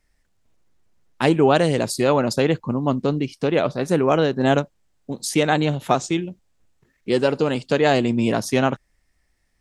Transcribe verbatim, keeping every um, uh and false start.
Hay lugares de la ciudad de Buenos Aires con un montón de historia. O sea, ese lugar de tener un- cien años fácil y de tener toda una historia de la inmigración